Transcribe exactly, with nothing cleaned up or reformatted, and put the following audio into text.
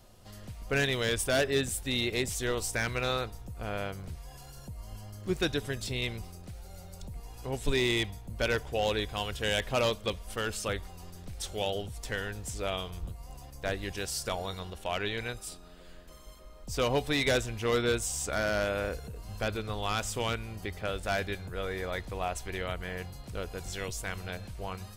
But anyways, that is the Ace Zero Stamina um, with a different team. Hopefully better quality commentary. I cut out the first like twelve turns um, that you're just stalling on the fodder units. So hopefully you guys enjoy this uh, better than the last one, because I didn't really like the last video I made, that Zero Stamina one.